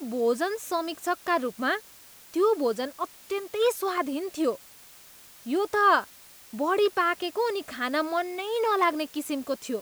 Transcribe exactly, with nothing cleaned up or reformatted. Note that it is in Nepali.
एक भोजन समीक्षकका रूपमा, त्यो भोजन अत्यन्तै स्वादहीन थियो। यो त बढी पाकेको अनि खान मन नै नलाग्ने किसिमको थियो।